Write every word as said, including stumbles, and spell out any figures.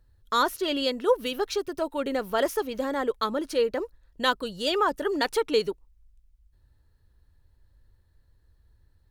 ఆస్ట్రేలియన్లు వివక్షతతో కూడిన వలస విధానాలు అమలు చేయటం నాకు ఏమాత్రం నచ్చట్లేదు.